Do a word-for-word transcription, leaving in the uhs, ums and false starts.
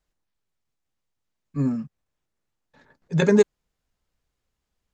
Mm. Depende.